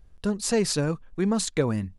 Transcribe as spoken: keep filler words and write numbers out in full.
Don't say so. We must go in.